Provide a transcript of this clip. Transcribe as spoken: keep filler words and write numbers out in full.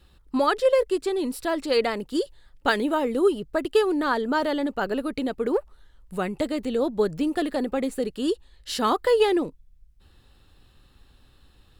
Modular kitchen install చేయడానికి పనివాళ్ళు ఇప్పటికే ఉన్న అల్మారాలను పగలగొట్టినప్పుడు వంటగదిలో బొద్దింకలు కనపడేసరికి షాకయ్యాను.